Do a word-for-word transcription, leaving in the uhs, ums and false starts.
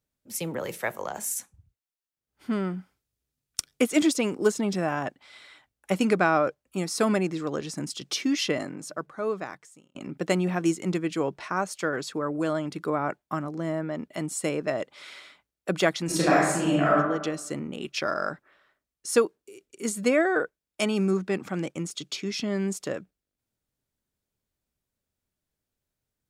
seem really frivolous. Hmm. It's interesting listening to that. I think about, you know, so many of these religious institutions are pro-vaccine, but then you have these individual pastors who are willing to go out on a limb and, and say that objections to vaccine are religious in nature. So is there any movement from the institutions to